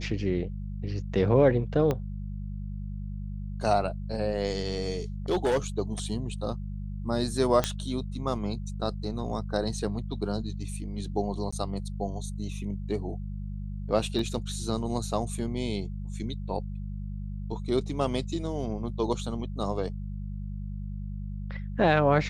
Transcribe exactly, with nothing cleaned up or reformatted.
de, de terror, então? Cara, é, eu gosto de alguns filmes, tá? Mas eu acho que ultimamente tá tendo uma carência muito grande de filmes bons, lançamentos bons de filme de terror. Eu acho que eles estão precisando lançar um filme, um filme top. Porque ultimamente não, não tô gostando muito não, velho. É, eu acho